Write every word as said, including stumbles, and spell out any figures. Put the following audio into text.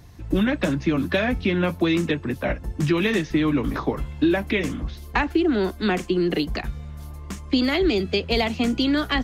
Una canción cada quien la puede interpretar. Yo le deseo lo mejor. La queremos, afirmó Martín Rica. Finalmente, el argentino